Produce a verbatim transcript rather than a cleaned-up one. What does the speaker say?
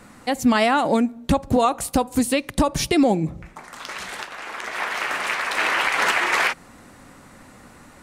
Andreas Meier und Top Quarks, Top Physik, Top Stimmung.